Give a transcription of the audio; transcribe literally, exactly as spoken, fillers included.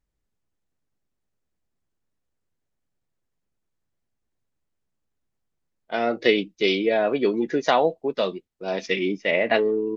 À, thì chị à, ví dụ như thứ sáu cuối tuần là chị sẽ đăng